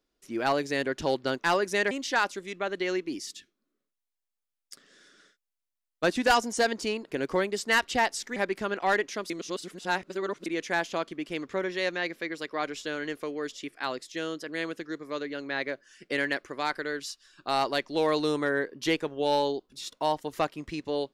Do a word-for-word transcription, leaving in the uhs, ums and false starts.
you, Alexander told Duncan. Alexander, shots reviewed by the Daily Beast. By two thousand seventeen, and according to Snapchat, Scream had become an ardent Trump media trash talk. He became a protege of MAGA figures like Roger Stone and InfoWars chief Alex Jones, and ran with a group of other young MAGA internet provocateurs uh, like Laura Loomer, Jacob Wohl, just awful fucking people.